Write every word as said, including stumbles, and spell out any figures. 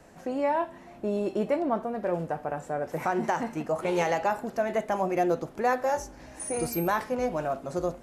Y, y tengo un montón de preguntas para hacerte. Fantástico, genial. Acá justamente estamos mirando tus placas, sí. tus imágenes. Bueno, nosotros